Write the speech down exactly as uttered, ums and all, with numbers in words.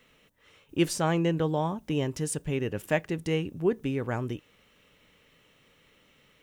If signed into law, the anticipated effective date would be around the